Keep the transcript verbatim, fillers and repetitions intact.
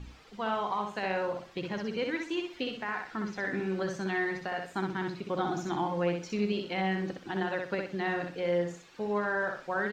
Well, also, because we did receive feedback from certain listeners that sometimes people don't listen all the way to the end, another quick note is for words